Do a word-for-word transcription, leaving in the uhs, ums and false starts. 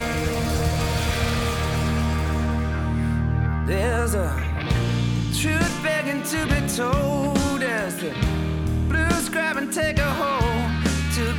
There's a truth begging to be told as the blues grab and take a hold. Too